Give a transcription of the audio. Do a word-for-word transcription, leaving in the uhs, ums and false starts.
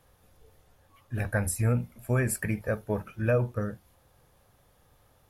La canción fue escrita por Lauper.